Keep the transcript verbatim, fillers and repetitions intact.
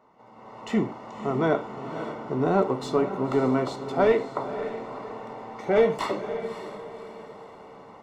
two on that. And that looks like we'll get them nice and tight. Okay.